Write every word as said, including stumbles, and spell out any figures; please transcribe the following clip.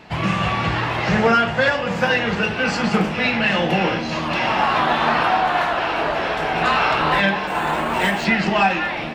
See, what I failed to tell you is that this is a female horse. And, and she's like,